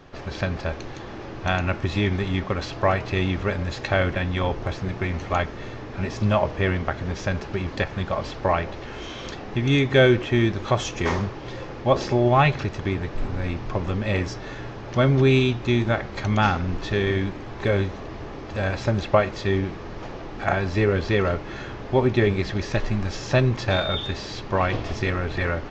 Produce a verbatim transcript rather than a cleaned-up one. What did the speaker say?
to the center. And I presume that you've got a sprite here, you've written this code and you're pressing the green flag and it's not appearing back in the center, but you've definitely got a sprite. If you go to the costume, what's likely to be the, the problem is when we do that command to go uh, send the sprite to uh, zero zero, what we're doing is we're setting the center of this sprite to zero zero.